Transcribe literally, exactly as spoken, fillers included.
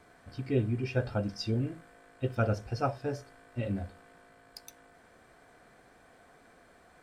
antike jüdischer Traditionen, etwa das Pessachfest, erinnert.